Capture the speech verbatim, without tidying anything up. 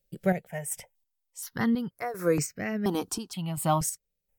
eat breakfast, spending every spare minute teaching yourselves